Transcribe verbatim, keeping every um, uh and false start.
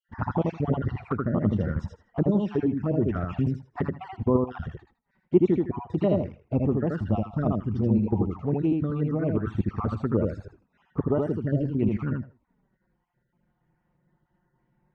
twenty-one for insurance, and they'll show you coverage options at your budget. Get your quote today at Progressive dot com for joining over twenty-eight million drivers who trust Progressive. Progressive Casualty Insurance.